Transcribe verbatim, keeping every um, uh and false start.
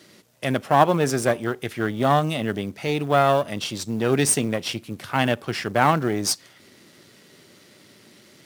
And the problem is, is that you're, if you're young and you're being paid well and she's noticing that she can kind of push your boundaries,